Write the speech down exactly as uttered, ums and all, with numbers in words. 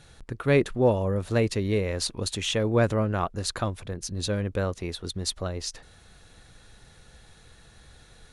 The great war of later years was to show whether or not this confidence in his own abilities was misplaced.